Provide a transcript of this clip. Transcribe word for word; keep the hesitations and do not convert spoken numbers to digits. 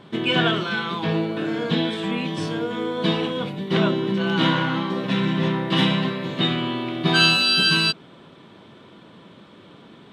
Get along in the streets of Crocodile.